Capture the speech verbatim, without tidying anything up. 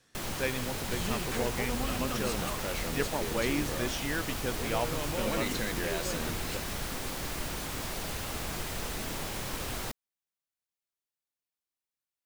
Stadium wants a big time football game, a bunch of different ways this year because the offense is going to turn your ass in.